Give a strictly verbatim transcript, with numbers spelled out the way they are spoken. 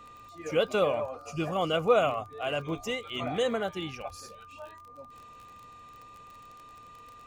Tu as tort, tu devrais en avoir, à la beauté et même à l'intelligence.